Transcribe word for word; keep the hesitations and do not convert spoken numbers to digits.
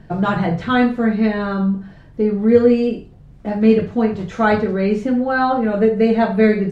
I've not had time for him. They really have made a point to try to raise him well. You know, they, they have very good